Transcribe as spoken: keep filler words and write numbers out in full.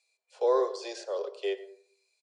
Four of these are located